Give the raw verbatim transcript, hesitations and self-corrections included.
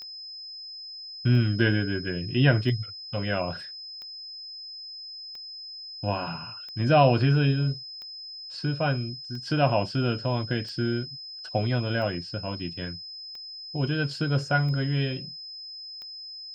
嗯，对对对对，营养均衡很重要啊。哇，你知道我其实吃饭只吃到好吃的，通常可以吃同样的料理吃好几天。我觉得吃个三个月